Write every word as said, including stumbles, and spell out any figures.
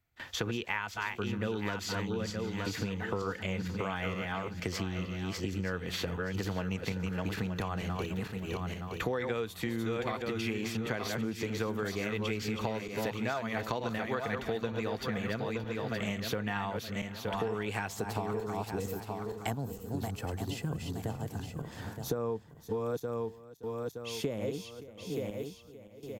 So he asked for no love scenes between her and Brian now because he, he's, he's nervous. So Brian doesn't want anything, you know, between Donna and Dave. Tori goes to talk to Jason, try to smooth things over again, and Jason called, said, you know, I called the network and I told them the ultimatum, and so now Tori has to talk with Emily, who's in charge of the show. She's the show. So, so, so, Shay, Shay,